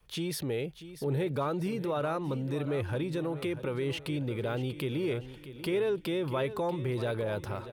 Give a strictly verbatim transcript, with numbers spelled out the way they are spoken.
पच्चीस में, उन्हें गांधी द्वारा मंदिर में हरिजनों के प्रवेश की निगरानी के लिए केरल के वैकोम भेजा गया था।